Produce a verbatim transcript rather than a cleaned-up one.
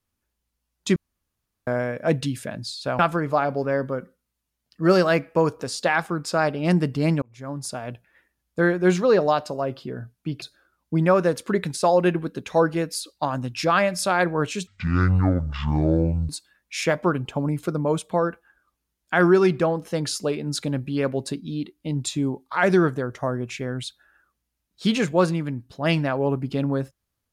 to uh, a defense. So not very viable there, but really like both the Stafford side and the Daniel Jones side. There, there's really a lot to like here because we know that it's pretty consolidated with the targets on the Giants side where it's just Daniel Jones, Shepard, and Tony for the most part. I really don't think Slayton's going to be able to eat into either of their target shares. He just wasn't even playing that well to begin with.